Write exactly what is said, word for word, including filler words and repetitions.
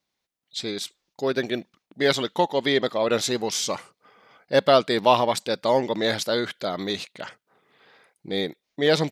Siis kuitenkin mies oli koko viime kauden sivussa. Epäiltiin vahvasti, että onko miehestä yhtään mihkä. Niin mies on